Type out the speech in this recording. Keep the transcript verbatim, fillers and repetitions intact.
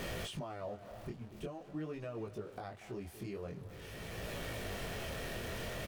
smile, but you don't really know what they're actually feeling.